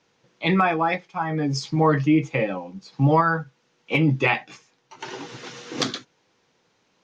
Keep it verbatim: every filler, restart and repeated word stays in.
in my lifetime is more detailed, more in-depth.